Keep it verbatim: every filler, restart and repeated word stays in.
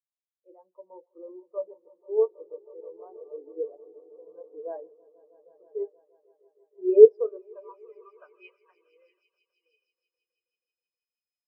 eran como productos defectuosos del ser humano y de la selección natural. Entonces, y eso lo están haciendo también a nivel